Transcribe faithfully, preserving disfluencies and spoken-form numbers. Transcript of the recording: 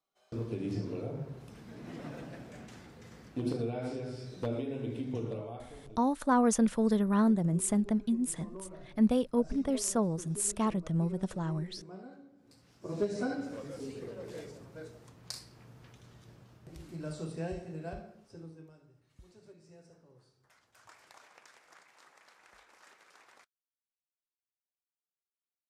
Lo que dicen, ¿verdad? Muchas gracias. También a mi equipo de trabajo. All flowers unfolded around them and sent them incense, and they opened their souls and scattered them over the flowers. ¿Protestan? Y la sociedad en general se los demande. Muchas felicidades a todos.